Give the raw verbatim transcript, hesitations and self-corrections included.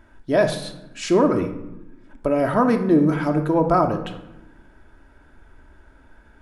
Yes, surely, but I hardly knew how to go about it.